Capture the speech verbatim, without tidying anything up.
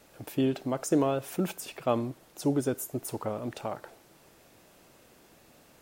Empfiehlt maximal fünfzig Gramm zugesetzten Zucker am Tag.